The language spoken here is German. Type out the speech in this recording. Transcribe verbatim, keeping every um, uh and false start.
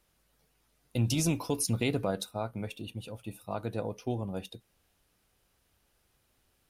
In diesem kurzen Redebeitrag möchte ich mich auf die Frage der Autorenrechte